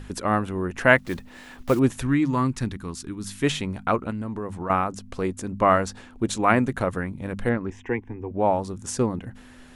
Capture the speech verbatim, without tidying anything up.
Its arms were retracted, but with three long tentacles it was fishing out a number of rods, plates, and bars which lined the covering and apparently strengthened the walls of the cylinder.